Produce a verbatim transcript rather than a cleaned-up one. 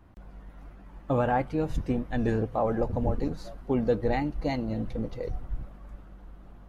A variety of steam and diesel-powered locomotives pulled the Grand Canyon Limited.